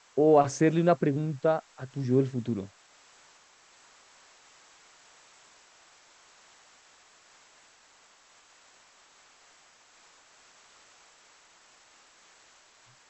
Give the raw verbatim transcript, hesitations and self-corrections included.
o hacerle una pregunta a tu yo del futuro?